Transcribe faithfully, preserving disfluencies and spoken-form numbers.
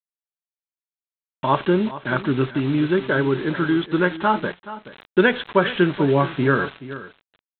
Often, after the theme music, I would introduce the next topic. The next question for Walk the Earth